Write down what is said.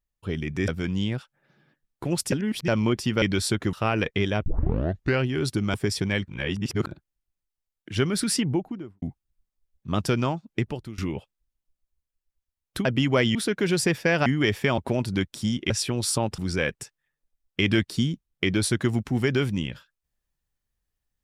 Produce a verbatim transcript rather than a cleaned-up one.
et les défis à venir constituent la motivation de ce que Ral est la périlleuse de ma professionnelle. Je me soucie beaucoup de vous, maintenant et pour toujours. Tout à B Y U, ce que je sais faire est fait en compte de qui et son centre vous êtes, et de qui et de ce que vous pouvez devenir.